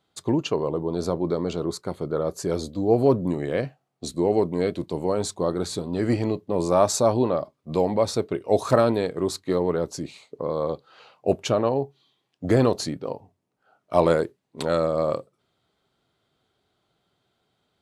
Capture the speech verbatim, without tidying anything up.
kľúčové, lebo nezabúdame, že Ruská federácia zdôvodňuje, zdôvodňuje túto vojenskú agresiu nevyhnutnosť zásahu na Donbase pri ochrane rusky hovoriacich e, občanov genocídou. Ale e,